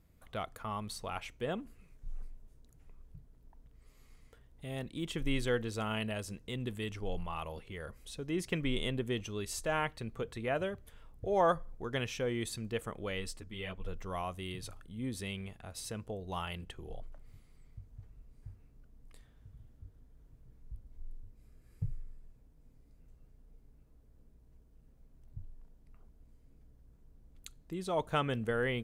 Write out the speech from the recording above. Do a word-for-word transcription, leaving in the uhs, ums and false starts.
dot com slash B I M. And each of these are designed as an individual model here. So these can be individually stacked and put together, or we're going to show you some different ways to be able to draw these using a simple line tool. These all come in varying